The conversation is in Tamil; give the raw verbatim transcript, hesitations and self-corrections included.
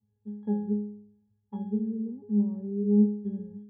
கை, அவியினும் வாயினும் என்